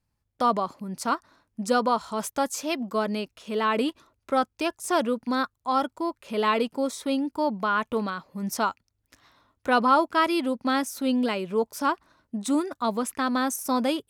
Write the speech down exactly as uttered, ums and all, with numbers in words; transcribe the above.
तब हुन्छ जब हस्तक्षेप गर्ने खेलाडी प्रत्यक्ष रूपमा अर्को खेलाडीको स्विङको बाटोमा हुन्छ, प्रभावकारी रूपमा स्विङलाई रोक्छ, जुन अवस्थामा सधैँ